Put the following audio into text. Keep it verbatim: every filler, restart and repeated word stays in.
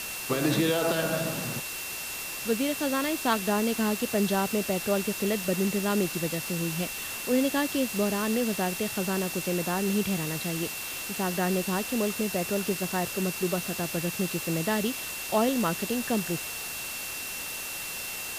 Manage किया जाता है। वज़ीर ख़जाना इसाक डार ने कहा कि पंजाब में पेट्रोल की किल्लत बदइंतज़ामी की वजह से हुई है। उन्होंने कहा कि इस बहरान में वज़ारत ख़जाना को जिम्मेदार नहीं ठहराना चाहिए। इसाक डार ने कहा कि मुल्क में पेट्रोल के ज़खायर को मतलूबा सतह पर रखने की जिम्मेदारी ऑयल मार्केटिंग कंपनी